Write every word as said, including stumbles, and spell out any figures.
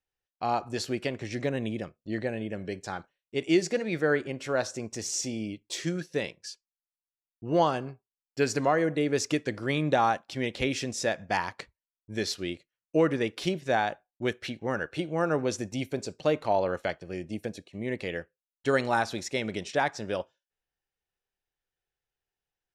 uh, this weekend because you're going to need them. You're going to need them big time. It is going to be very interesting to see two things. One, does Demario Davis get the green dot communication set back this week, or do they keep that with Pete Werner? Pete Werner was the defensive play caller, effectively, the defensive communicator during last week's game against Jacksonville.